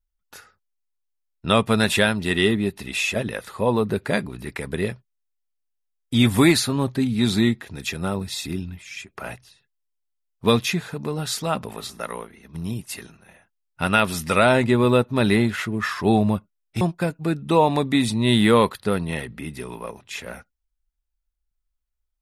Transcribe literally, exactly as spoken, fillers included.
Но по ночам деревья трещали от холода, как в декабре, и высунутый язык начинало сильно щипать. Волчиха была слабого здоровья, мнительная. Она вздрагивала от малейшего шума, и как бы дома без нее кто не обидел волчат.